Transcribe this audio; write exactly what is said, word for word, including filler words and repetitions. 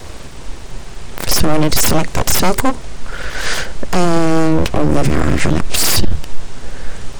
So I need to select that circle and I'll move your overlaps